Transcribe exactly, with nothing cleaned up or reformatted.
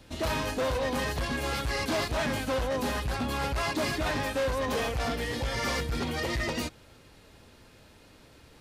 Canto, yo canto, yo canto.